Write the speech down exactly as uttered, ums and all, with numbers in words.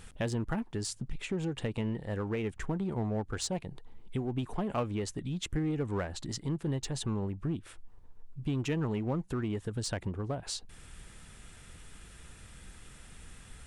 As in practice, the pictures are taken at a rate of twenty or more per second. It will be quite obvious that each period of rest is infinitesimally brief, being generally one thirtieth of a second or less.